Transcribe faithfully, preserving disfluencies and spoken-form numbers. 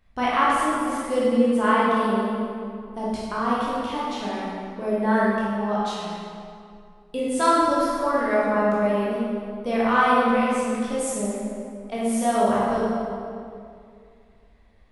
By absence this good news I gain, that I can catch her where none can watch her. In some close corner of my brain, there I embrace and kiss her, and so I put